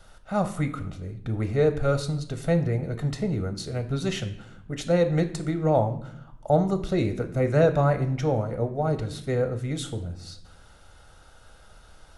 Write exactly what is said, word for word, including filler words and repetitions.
How frequently do we hear persons defending a continuance in a position which they admit to be wrong on the plea that they thereby enjoy a wider sphere of usefulness?